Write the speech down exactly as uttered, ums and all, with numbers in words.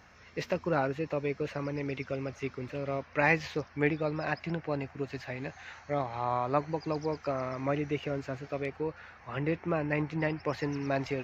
यस्ता कुराहरू चाहिँ तपाईको सामान्य मेडिकलमा चेक हुन्छ र प्राय जसो मेडिकलमा आत्तिनु पर्ने कुरो चाहिँ छैन र लगभग लगभग मैले देखे अनुसार चाहिँ तपाईको हन्ड्रेडमा नाइन्टी नाइन पर्सेन्ट मान्छेहरू